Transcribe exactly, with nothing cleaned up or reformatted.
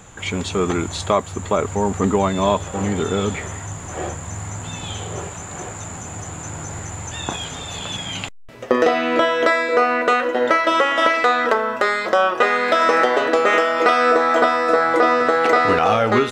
so that it stops the platform from going off on either edge.